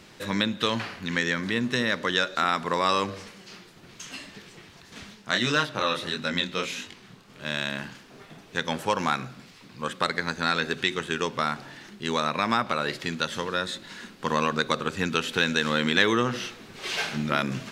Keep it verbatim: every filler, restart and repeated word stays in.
Fomento y Medio Ambiente apoya, ha aprobado ayudas para los ayuntamientos eh, que conforman los parques nacionales de Picos de Europa y Guadarrama para distintas obras por valor de cuatrocientos treinta y nueve mil euros. Tendrán